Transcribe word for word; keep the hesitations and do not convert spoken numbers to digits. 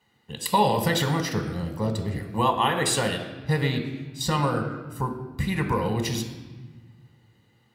It's oh, thanks very much, Jordan. Uh, glad to be here. Well, I'm excited. Heavy summer for Peterborough, which is